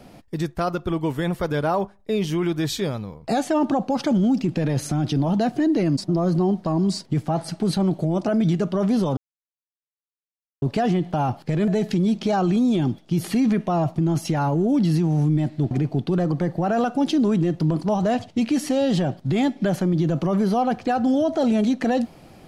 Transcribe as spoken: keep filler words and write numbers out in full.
editada pelo governo federal em julho deste ano. Essa é uma proposta muito interessante, nós defendemos. Nós não estamos, de fato, se posicionando contra a medida provisória. O que a gente está querendo definir que a linha que serve para financiar o desenvolvimento da agricultura e agropecuária, ela continue dentro do Banco Nordeste e que seja, dentro dessa medida provisória, criada uma outra linha de crédito